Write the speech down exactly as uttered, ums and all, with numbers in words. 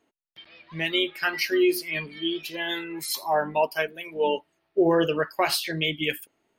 Many countries and regions are multilingual, or the requester may be a